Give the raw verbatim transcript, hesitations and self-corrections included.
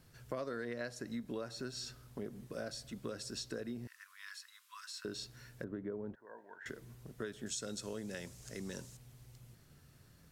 Father, I ask that you bless us. We ask that you bless this study. And we ask that you bless us as we go into our worship. We praise in your Son's holy name. Amen.